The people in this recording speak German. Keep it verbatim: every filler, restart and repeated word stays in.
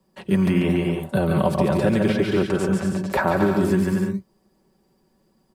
in die, ähm, auf die Antenne geschickt wird. Das sind Kabel, die sind